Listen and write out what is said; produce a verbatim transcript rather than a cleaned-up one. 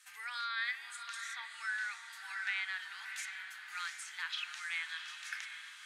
Bronze, somewhere morena look, some bronze slash morena look.